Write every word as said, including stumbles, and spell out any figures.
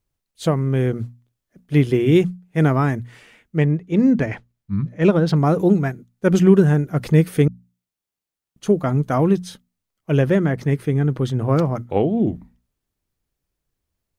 som øh, blev læge hen ad vejen. Men inden da, mm. allerede som meget ung mand, der besluttede han at knække fingre to gange dagligt, og lade være med at knække fingrene på sin højre hånd. Oh.